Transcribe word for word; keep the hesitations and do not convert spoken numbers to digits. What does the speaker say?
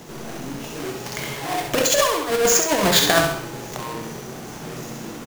Почему моя солнышко?